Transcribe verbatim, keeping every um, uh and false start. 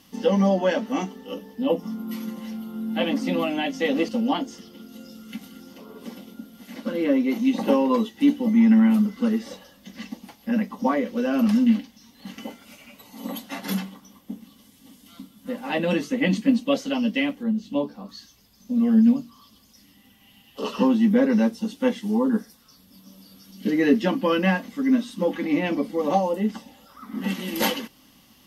Don't know a web, huh? Uh, nope. Haven't seen one, and I'd say at least once. Funny how you get used to all those people being around the place. Kind of quiet without them, isn't it? Yeah, I noticed the hinge pins busted on the damper in the smokehouse. Want to order a new one? I suppose you better. That's a special order. Gotta get a jump on that if we're gonna smoke any ham before the holidays. Maybe